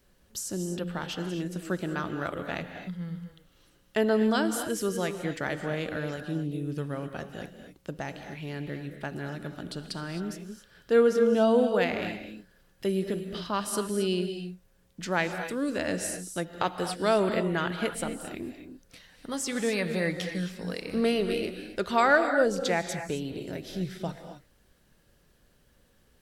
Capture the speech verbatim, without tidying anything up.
and depressions. I mean, it's a freaking mountain road, okay? Mm-hmm. And unless this was like your driveway or like you knew the road by the, like, the back of your hand or you've been there like a bunch of times, there was no way that you could possibly drive through this, like up this road and not hit something. Unless you were doing it very carefully. Maybe. The car was Jack's baby. Like he fucking